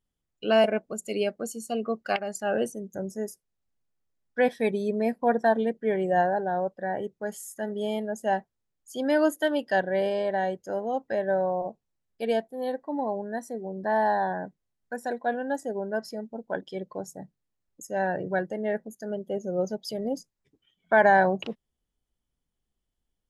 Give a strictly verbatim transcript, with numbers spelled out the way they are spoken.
la de repostería pues sí es algo cara, ¿sabes? Entonces preferí mejor darle prioridad a la otra y pues también, o sea, sí me gusta mi carrera y todo, pero quería tener como una segunda, pues tal cual una segunda opción por cualquier cosa. O sea, igual tener justamente esas dos opciones para un futuro.